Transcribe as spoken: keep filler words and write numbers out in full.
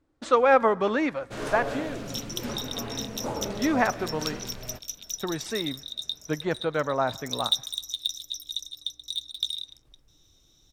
Whosoever believeth, that's you. You have to believe to receive the gift of everlasting life.